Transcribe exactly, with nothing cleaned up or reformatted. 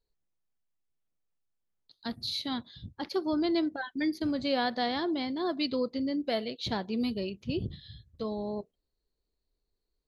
अच्छा। अच्छा, women empowerment से मुझे याद आया, मैं ना अभी दो तीन दिन पहले एक शादी में गई थी। तो